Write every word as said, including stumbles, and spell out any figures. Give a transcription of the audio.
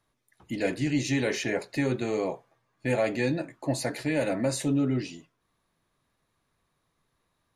Il a dirigé la chaire Theodor Verhaegen consacrée à la maçonnologie.